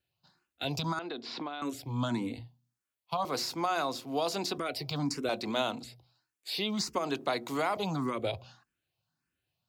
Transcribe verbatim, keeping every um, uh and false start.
and demanded Smiles' money. However, Smiles wasn't about to give in to their demands. She responded by grabbing the robber